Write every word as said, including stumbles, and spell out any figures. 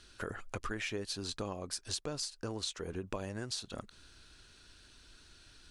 appreciates his dogs is best illustrated by an incident.